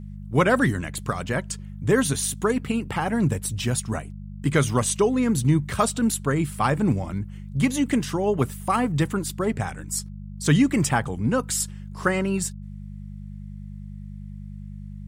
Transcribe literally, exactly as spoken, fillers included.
Whatever your next project, there's a spray paint pattern that's just right. Because Rust-Oleum's new Custom Spray five in one gives you control with five different spray patterns. So you can tackle nooks, crannies,